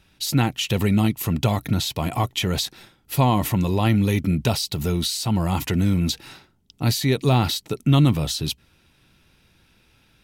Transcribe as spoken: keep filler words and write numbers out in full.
snatched every night from darkness by Arcturus, far from the lime-laden dust of those summer afternoons, I see at last that none of us is